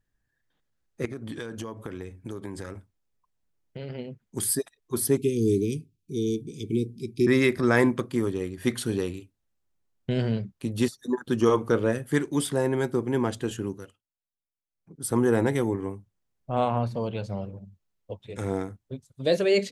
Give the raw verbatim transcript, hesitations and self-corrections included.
एक जॉब कर ले दो तीन साल। हम्म हम्म। उससे उससे क्या होएगा, अ, अपने तेरी एक लाइन पक्की हो जाएगी, फिक्स हो जाएगी हम्म हम्म। कि जिस लाइन में तू जॉब कर रहा है फिर उस लाइन में तू अपने मास्टर शुरू कर। समझ रहा है ना क्या बोल रहा हूँ? हाँ हाँ, समझ गया समझ गया। ओके। हाँ। वैसे भाई एक